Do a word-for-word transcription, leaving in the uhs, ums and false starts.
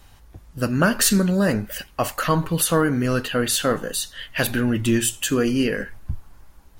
The maximum length of compulsory military service has been reduced to a year.